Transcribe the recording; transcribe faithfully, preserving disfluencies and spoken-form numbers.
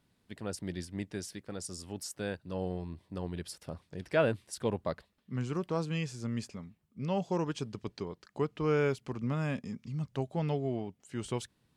Свикваме с миризмите, свикваме с звуците. Много, много ми липсва това. И така де, скоро пак. Между другото, аз винаги се замислям. Много хора обичат да пътуват, което е, според мен, има толкова много философски